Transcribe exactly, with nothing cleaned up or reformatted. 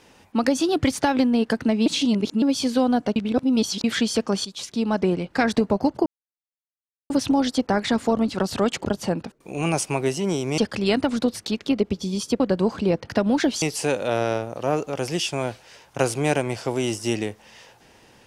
В магазине представлены как новинки летнего сезона, так и юбилейными осветившиеся классические модели. Каждую покупку вы сможете также оформить в рассрочку процентов. У нас в магазине имеется... Всех клиентов ждут скидки до пятидесяти до двух лет. К тому же все... Имеются э, различного размера меховые изделия.